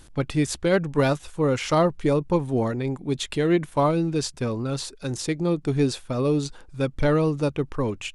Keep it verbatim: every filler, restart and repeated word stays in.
But he spared breath for a sharp yelp of warning which carried far in the stillness and signaled to his fellows the peril that approached.